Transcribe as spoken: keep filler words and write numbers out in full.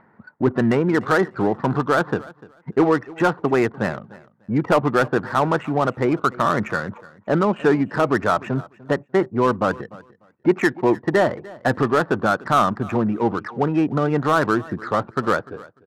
with the Name Your Price tool from Progressive. It works just the way it sounds. You tell Progressive how much you want to pay for car insurance, and they'll show you coverage options that fit your budget. Get your quote today at Progressive dot com to join the over twenty-eight million drivers who trust Progressive.